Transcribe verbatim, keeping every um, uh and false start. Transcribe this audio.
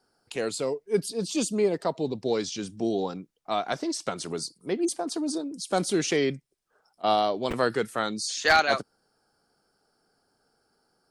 care. So it's it's just me and a couple of the boys just Bool, and uh, I think Spencer was maybe Spencer was in Spencer Shade, uh, one of our good friends. Shout out.